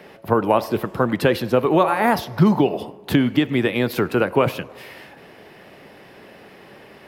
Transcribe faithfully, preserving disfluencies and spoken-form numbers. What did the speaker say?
I've heard lots of different permutations of it. Well, I asked Google to give me the answer to that question.